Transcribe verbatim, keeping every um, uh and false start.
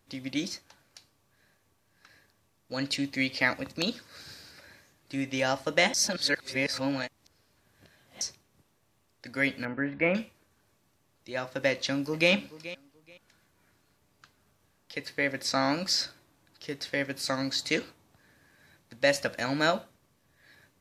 D V Ds. One, two, three, count with me. Do the alphabet. Some circles. The Great Numbers Game. The Alphabet Jungle Game. Kids' favorite songs. Kids' favorite songs too. The Best of Elmo.